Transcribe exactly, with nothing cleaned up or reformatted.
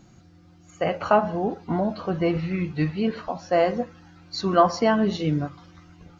Ses travaux montrent des vues de villes françaises sous l'Ancien Régime.